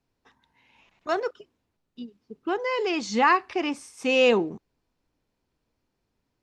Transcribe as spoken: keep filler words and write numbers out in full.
Quando que isso, quando ele já cresceu